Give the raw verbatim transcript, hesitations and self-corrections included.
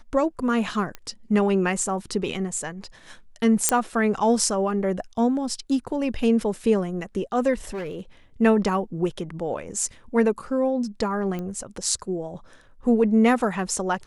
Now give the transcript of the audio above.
broke my heart, knowing myself to be innocent, and suffering also under the almost equally painful feeling that the other three, no doubt wicked boys, were the curled darlings of the school, who would never have selected